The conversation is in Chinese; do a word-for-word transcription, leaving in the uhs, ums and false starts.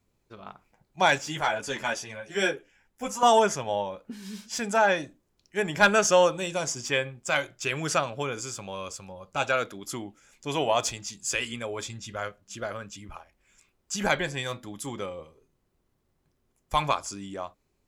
是吧？卖鸡排的最开心了，因为不知道为什么现在，因为你看那时候那一段时间在节目上或者是什么什么大家的赌注都说我要请几谁赢了我请几百几百份鸡排，鸡排变成一种赌注的方法之一啊。